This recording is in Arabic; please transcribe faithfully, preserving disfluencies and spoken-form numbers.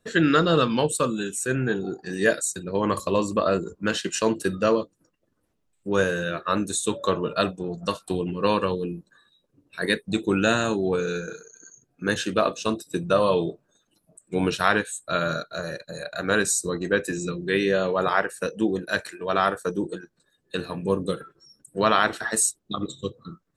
شايف ان انا لما اوصل لسن ال- اليأس اللي هو انا خلاص بقى ماشي بشنطة دواء، وعندي السكر والقلب والضغط والمرارة والحاجات دي كلها، وماشي بقى بشنطة الدواء و- ومش عارف آ- آ- آ- امارس واجباتي الزوجية، ولا عارف ادوق الاكل، ولا عارف ادوق ال- الهمبرجر، ولا عارف احس بطعم السكر.